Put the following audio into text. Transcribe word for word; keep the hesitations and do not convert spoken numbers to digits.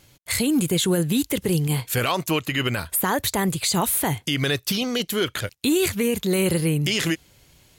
Kinder in der Schule weiterbringen. Verantwortung übernehmen. Selbstständig arbeiten. In einem Team mitwirken. Ich werde Lehrerin. Ich will